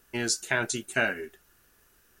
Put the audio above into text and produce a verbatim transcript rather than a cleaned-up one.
is county code.